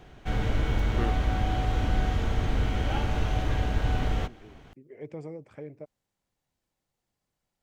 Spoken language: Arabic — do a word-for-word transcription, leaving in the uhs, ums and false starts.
انت مثلا تخيل انت